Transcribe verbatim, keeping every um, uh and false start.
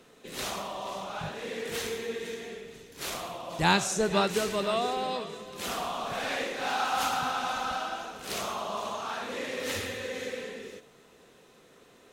دستت باید بیاد بالا.